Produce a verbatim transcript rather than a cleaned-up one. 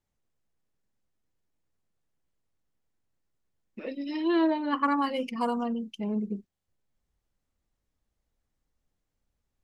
يقول لي لا لا لا لا، حرام عليك حرام عليك، يعمل كده.